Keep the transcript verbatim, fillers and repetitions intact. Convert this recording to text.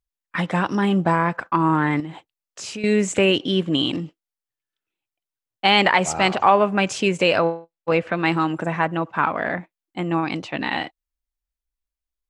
I got mine back on Tuesday evening. And I wow. spent all of my Tuesday away from my home because I had no power and no internet.